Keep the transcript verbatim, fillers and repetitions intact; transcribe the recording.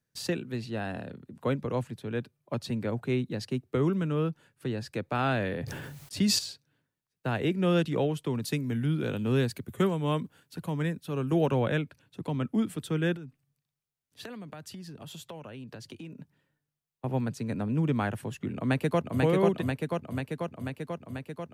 selv hvis jeg går ind på et offentligt toilet og tænker, okay, jeg skal ikke bøvle med noget, for jeg skal bare øh, tisse. Der er ikke noget af de overstående ting med lyd, eller noget, jeg skal bekymre mig om. Så kommer man ind, så er der lort overalt. Så går man ud fra toilettet, selvom man bare tisser, og så står der en, der skal ind, og hvor man tænker, nu er det mig, der får skylden. Og man kan godt, og man kan godt, og man kan godt, og man kan godt, og man kan godt, og man kan godt,